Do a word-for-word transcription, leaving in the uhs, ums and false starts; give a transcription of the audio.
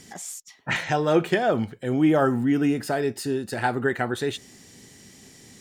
Hello, Kim. And we are really excited to, to have a great conversation.